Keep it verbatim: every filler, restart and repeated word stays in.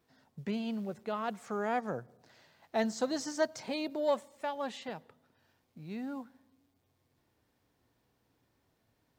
being with God forever. And so this is a table of fellowship. You